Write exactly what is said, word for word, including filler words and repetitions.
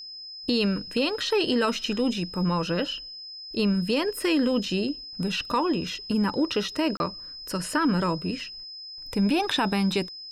Im większej ilości ludzi pomożesz, im więcej ludzi wyszkolisz i nauczysz tego, co sam robisz, tym większa będzie